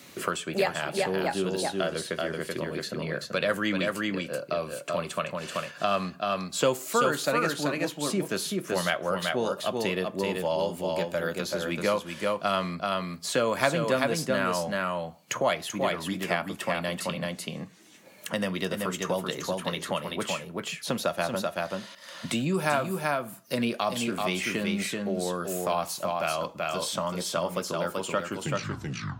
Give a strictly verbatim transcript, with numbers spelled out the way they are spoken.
first week yeah, and a half. Yeah, so we'll yeah, do this yeah. either fifty or fifty-one weeks in the year, but every week, every week of twenty twenty. Um, um, so first, so first I guess we'll, I guess we'll see if this see if format this works. Format we'll works. update it, we'll evolve, we'll get better at this as we go. Um, um, so having done this now twice, we did a recap of twenty nineteen. And then we did the first twelve days of twenty twenty, which, which some stuff happened. Some stuff happened. Do you have, Do you have any, observations any observations or, or thoughts about, about the song the itself, like the lyrical structure? structure?